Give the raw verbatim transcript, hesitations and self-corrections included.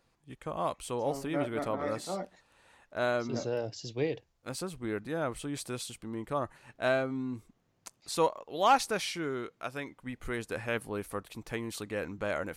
You cut up. So, so all three of us are going to talk about this. Um, this, is, uh, this is weird. This is weird, yeah. We're so used to this just being me and Connor. Um, so, last issue, I think we praised it heavily for continuously getting better, and it